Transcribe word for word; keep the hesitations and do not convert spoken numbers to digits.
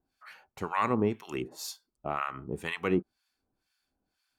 Toronto Maple Leafs. Um, if anybody